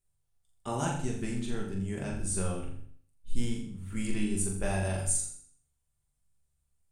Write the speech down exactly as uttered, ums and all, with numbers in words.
I like the adventure of the new episode. He really is a badass.